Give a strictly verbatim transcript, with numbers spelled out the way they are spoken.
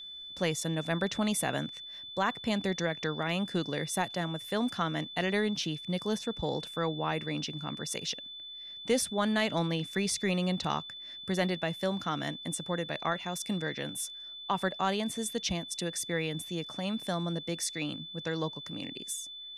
place on November twenty-seventh, Black Panther director Ryan Coogler sat down with film comment editor-in-chief Nicholas Rapold for a wide-ranging conversation. This one-night-only free screening and talk, presented by Film Comment and supported by Art House Convergence, offered audiences the chance to experience the acclaimed film on the big screen with their local communities.